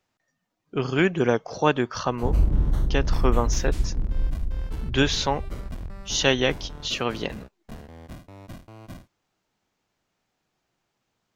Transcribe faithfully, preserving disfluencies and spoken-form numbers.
Rue de la Croix de Cramaux, quatre-vingt-sept, deux cents Chaillac-sur-Vienne